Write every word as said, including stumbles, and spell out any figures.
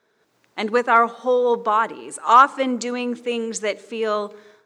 and with our whole bodies, often doing things that feel